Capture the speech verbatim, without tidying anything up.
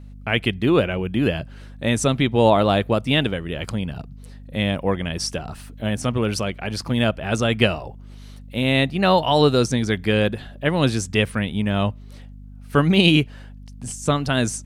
I could do it, I would do that. And some people are like, well, at the end of every day, I clean up and organize stuff. And some people are just like, I just clean up as I go. And, you know, all of those things are good. Everyone's just different, you know. For me, sometimes